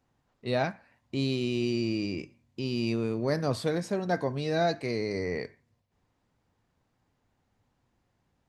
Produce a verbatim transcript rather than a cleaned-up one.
¿ya? Y, y bueno, suele ser una comida que